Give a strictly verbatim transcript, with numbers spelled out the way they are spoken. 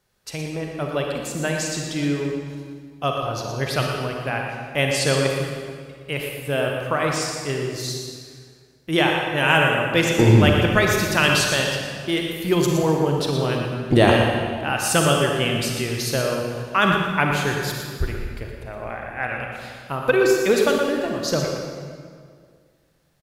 entertainment of like, it's nice to do a puzzle or something like that. And so if, if the price is, yeah, yeah, I don't know, basically like the price to time spent, it feels more one-to-one yeah. than uh, some other games do. So I'm I'm sure it's pretty good though. I, I don't know, uh, but it was it was fun to do the demo. So.